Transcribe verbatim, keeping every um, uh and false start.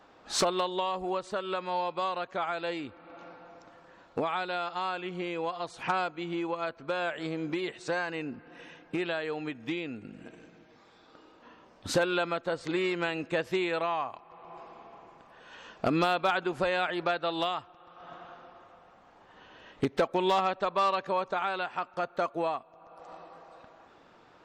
صلى الله وسلم وبارك عليه وعلى آله وأصحابه وأتباعهم بإحسان إلى يوم الدين، سلم تسليما كثيرا. أما بعد، فيا عباد الله، اتقوا الله تبارك وتعالى حق التقوى،